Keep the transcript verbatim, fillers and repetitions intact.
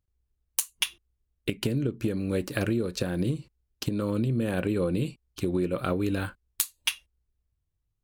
I kin lupiem ngwec aryo cani, kinongo ni me aryo ni kiwilo awila.